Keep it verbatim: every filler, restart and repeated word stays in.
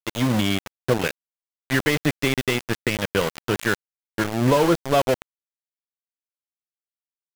that you need to live. Your basic day-to-day sustainability. So it's your, your lowest level